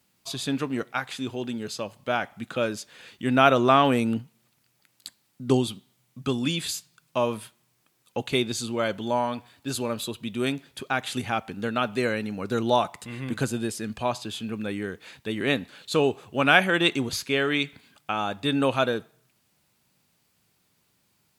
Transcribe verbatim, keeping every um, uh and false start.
syndrome, you're actually holding yourself back because you're not allowing those beliefs of, okay, this is where I belong, this is what I'm supposed to be doing, to actually happen. They're not there anymore. They're locked mm-hmm. because of this imposter syndrome that you're that you're in. So when I heard it, it was scary. Uh, didn't know how to